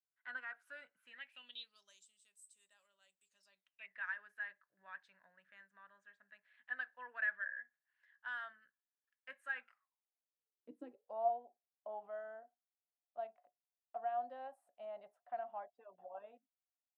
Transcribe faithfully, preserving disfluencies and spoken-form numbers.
And, like, I've so seen, like, so many relationships, too, that were, like, because, like, the guy was, like, watching OnlyFans models or something, and, like, or whatever. Um, it's, like, it's, like, all over, like, around us, and it's kind of hard to avoid.